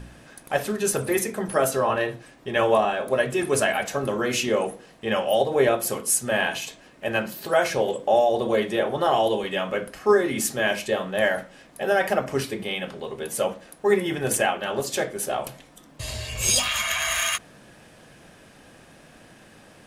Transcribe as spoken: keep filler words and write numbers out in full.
I threw just a basic compressor on it. You know, uh, what I did was I, I turned the ratio, you know, all the way up so it smashed, and then threshold all the way down. Well, not all the way down, but pretty smashed down there. And then I kind of pushed the gain up a little bit. So we're going to even this out. Now let's check this out.